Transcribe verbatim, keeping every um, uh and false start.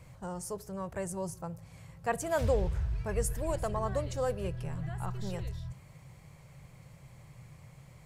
собственного производства. Картина «Долг» повествует о молодом человеке Ахмед,